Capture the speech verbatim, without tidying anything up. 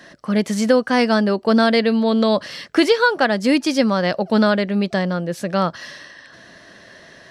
これ辻堂海岸で行われるもの、くじはんからじゅういちじまで行われるみたいなんですが、